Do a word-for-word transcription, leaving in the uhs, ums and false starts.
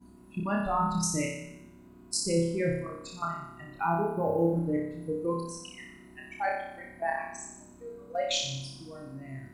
He went on to say, "Stay here for a time, and I will go over there to the goats' camp and try to bring back some of your relations who are there."